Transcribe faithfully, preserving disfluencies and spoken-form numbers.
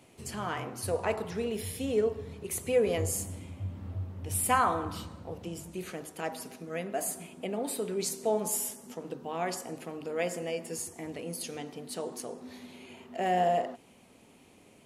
time, so I could really feel, experience the sound of these different types of marimbas, and also the response from the bars and from the resonators and the instrument in total. Uh,